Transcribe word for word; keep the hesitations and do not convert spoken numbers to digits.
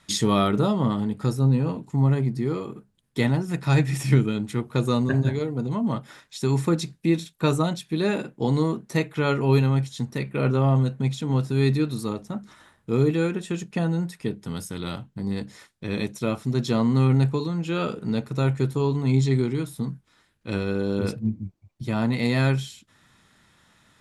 işi vardı ama hani kazanıyor, kumara gidiyor. Genelde de kaybediyordu. Yani çok kazandığını da görmedim ama işte ufacık bir kazanç bile onu tekrar oynamak için, tekrar devam etmek için motive ediyordu zaten. Öyle öyle çocuk kendini tüketti mesela. Hani e, etrafında canlı örnek olunca ne kadar kötü olduğunu iyice görüyorsun. E, Kesinlikle. Yani eğer